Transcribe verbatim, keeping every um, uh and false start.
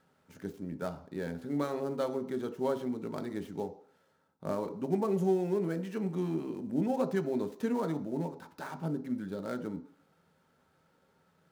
좋겠습니다. 예, 생방한다고 이렇게 저 좋아하시는 분들 많이 계시고, 아, 녹음 방송은 왠지 좀 그 모노 같아요, 모노. 스테레오 아니고 모노가 답답한 느낌 들잖아요. 좀